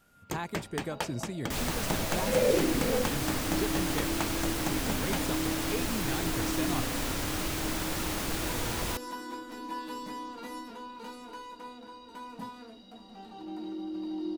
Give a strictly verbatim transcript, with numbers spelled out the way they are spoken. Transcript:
Package pickup Sincere. Rates up to eighty-nine percent on it.